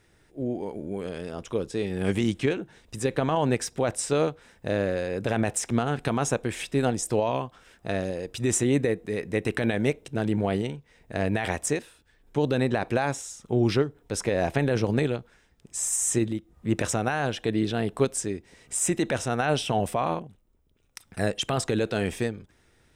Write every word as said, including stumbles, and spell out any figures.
ou, ou euh, en tout cas, tu sais, un véhicule, puis disait comment on exploite ça euh, dramatiquement, comment ça peut fitter dans l'histoire, euh, puis d'essayer d'être, d'être économique dans les moyens euh, narratifs pour donner de la place au jeu. Parce qu'à la fin de la journée, là, c'est les, les personnages que les gens écoutent. C'est, si tes personnages sont forts, euh, je pense que là, tu as un film.